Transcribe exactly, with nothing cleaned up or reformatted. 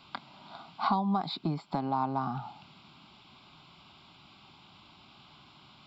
How much is the Lala?